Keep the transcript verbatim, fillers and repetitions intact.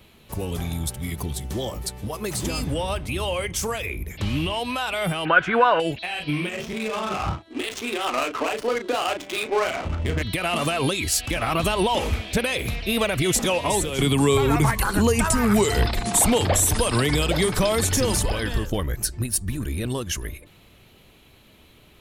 Quality used vehicles you want. What makes John... We want your trade, no matter how much you owe at Michiana. Michiana Chrysler Dodge Jeep Ram. You can get out of that lease, get out of that loan today, even if you still owe side of the road, late to work, smoke sputtering out of your car's tailpipe. Inspired performance meets beauty and luxury.